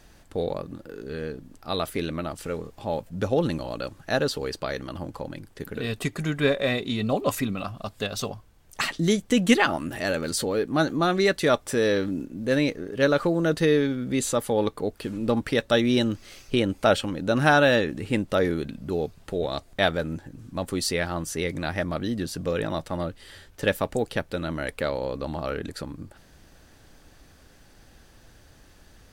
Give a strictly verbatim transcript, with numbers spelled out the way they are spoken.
på eh, alla filmerna för att ha behållning av det. Är det så i Spider-Man Homecoming, tycker du? Tycker du det är i någon av filmerna att det är så? Lite grann är det väl så. Man, man vet ju att eh, den är, relationer till vissa folk, och de petar ju in hintar som, den här är, hintar ju då på att även, man får ju se hans egna hemmavideos i början, att han har träffat på Captain America och de har liksom